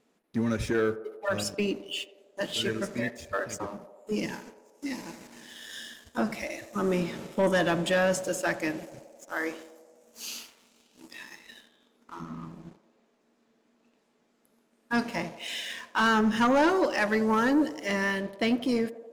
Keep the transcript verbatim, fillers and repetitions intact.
You want to share? Her uh, speech that she prepared for us all. Yeah, yeah. Okay, let me pull that up just a second. Sorry. Okay. Um, okay. Um, hello, everyone, and thank you